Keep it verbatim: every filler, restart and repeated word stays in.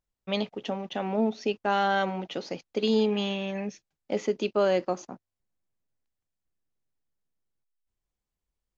También escucho mucha música, muchos streamings, ese tipo de cosas.